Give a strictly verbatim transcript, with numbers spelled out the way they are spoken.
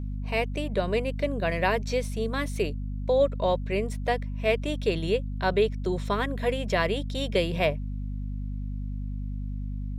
Haiti Dominican गणराज्य सीमा से port ऑ Prince तक हैती के लिए अब एक तूफान घड़ी जारी की गई है।